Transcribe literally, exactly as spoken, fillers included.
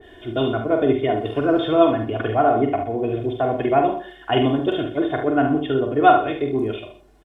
resultado una prueba pericial, después de haberse dado a una entidad privada, oye, tampoco que les gusta lo privado, hay momentos en los cuales se acuerdan mucho de lo privado, ¿eh? Qué curioso.